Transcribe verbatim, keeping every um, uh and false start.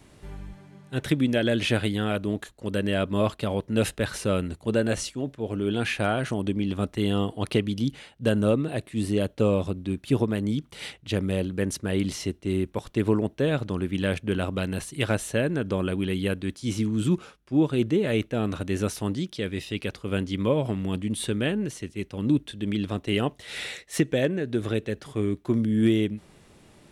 Un tribunal algérien a donc condamné à mort quarante-neuf personnes. Condamnation pour le lynchage en deux mille vingt et un en Kabylie d'un homme accusé à tort de pyromanie. Jamel Ben Smaïl s'était porté volontaire dans le village de l'Arbanas Irassen, dans la wilaya de Tizi Ouzou, pour aider à éteindre des incendies qui avaient fait quatre-vingt-dix morts en moins d'une semaine. C'était en août deux mille vingt et un. Ces peines devraient être commuées